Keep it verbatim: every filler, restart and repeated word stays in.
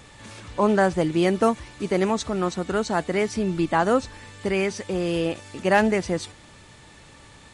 Ondas del Viento, y tenemos con nosotros a tres invitados, tres eh, grandes expertos